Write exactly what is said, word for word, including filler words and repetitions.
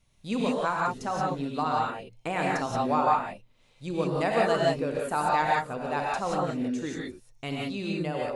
You will have to tell him you lied, and tell him why. You will never let him go to South Africa without telling him the truth, and you know it.